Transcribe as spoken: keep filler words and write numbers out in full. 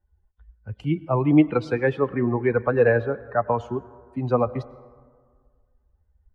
Aquí el límit ressegueix el riu Noguera Pallaresa cap al sud fins a la pista